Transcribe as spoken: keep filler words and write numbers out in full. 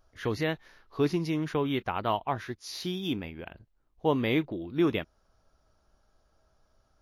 首先，核心经营收益达到二十七亿美元，或每股六点。